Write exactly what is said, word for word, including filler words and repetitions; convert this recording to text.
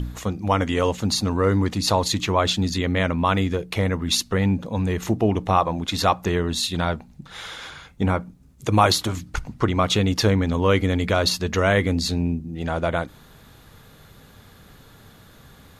one of the elephants in the room with this whole situation is the amount of money that Canterbury spend on their football department, which is up there as, you know, you know, the most of pretty much any team in the league. And then he goes to the Dragons and, you know, they don't